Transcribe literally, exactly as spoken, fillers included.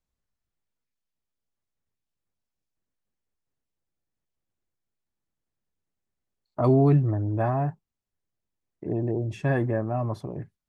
أول من دعا لإنشاء جامعة مصرية.